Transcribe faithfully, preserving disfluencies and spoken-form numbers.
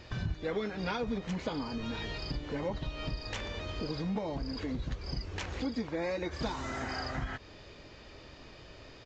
Yabona nawe ngikuhlangana naye. Yabo? Ukuze umbone mfethu. Futhi vele kusasa.